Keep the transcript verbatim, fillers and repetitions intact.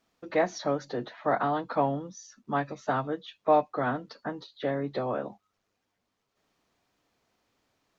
The show guest hosted for Alan Colmes, Michael Savage, Bob Grant and Jerry Doyle.